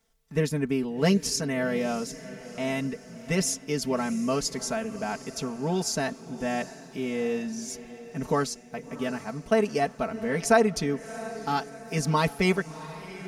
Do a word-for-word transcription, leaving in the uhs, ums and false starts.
There's going to be linked scenarios, and this is what I'm most excited about. It's a rule set that is, and of course, I, again, I haven't played it yet, but I'm very excited to, uh, is my favorite